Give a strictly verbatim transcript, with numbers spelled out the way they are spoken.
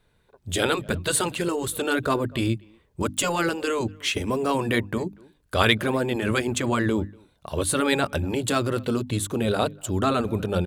జనం పెద్ద సంఖ్యలో వస్తున్నారు కాబట్టి, వచ్చేవాళ్ళందరూ క్షేమంగా ఉండేట్టు కార్యక్రమాన్ని నిర్వహించేవాళ్ళు అవసరమైన అన్ని జాగ్రత్తలు తీసుకునేలా చూడాలనుకుంటున్నాను.